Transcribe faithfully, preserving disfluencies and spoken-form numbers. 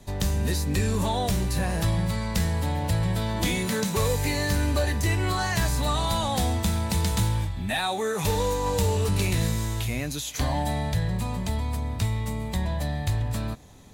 this new hometown. We were broken, but it didn't last long. Now we're whole again, Kansas strong.